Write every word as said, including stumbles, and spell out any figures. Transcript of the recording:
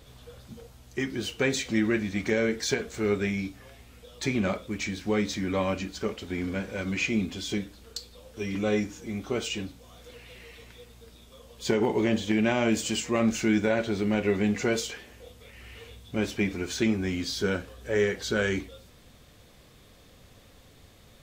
It was basically ready to go except for the T-nut, which is way too large. It's got to be ma uh, machined to suit the lathe in question. So what we're going to do now is just run through that as a matter of interest. Most people have seen these uh, A X A